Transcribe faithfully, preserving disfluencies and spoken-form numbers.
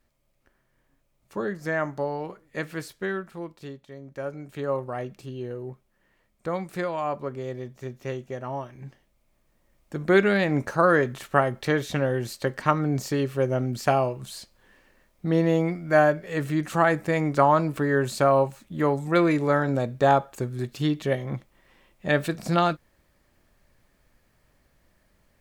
For example, if a spiritual teaching doesn't feel right to you, don't feel obligated to take it on. The Buddha encouraged practitioners to come and see for themselves, meaning that if you try things on for yourself, you'll really learn the depth of the teaching. And if it's not